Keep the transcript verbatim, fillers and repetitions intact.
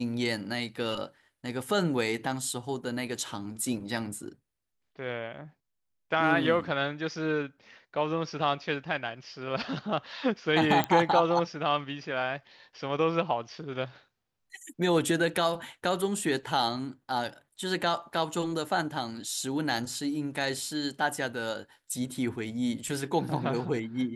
经验，那个那个氛围，当时候的那个场景这样子。对，当然也有可嗯，能就是高中食堂确实太难吃了，所以跟高中食堂比起来，什么都是好吃的。没有，我觉得高高中学堂啊、呃就是高高中的饭堂食物难吃，应该是大家的集体回忆，就是共同的回忆。